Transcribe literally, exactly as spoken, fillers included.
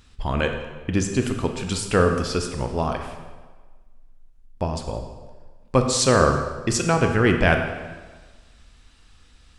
Upon it, it is difficult to disturb the system of life. Boswell. But, sir, is it not a very bad...